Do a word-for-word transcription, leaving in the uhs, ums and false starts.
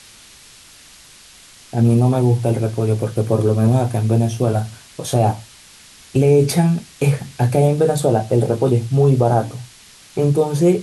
A mí no me gusta el repollo porque por lo menos acá en Venezuela, o sea, le echan, es, acá en Venezuela el repollo es muy barato. Entonces